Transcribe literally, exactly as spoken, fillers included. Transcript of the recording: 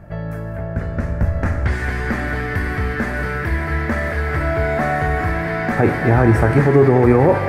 はい、やはり先ほど同様